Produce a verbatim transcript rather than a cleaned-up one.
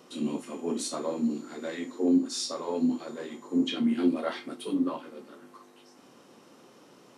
فقل سلام علیکم. السلام علیکم جمیعا و رحمت الله و برکاته.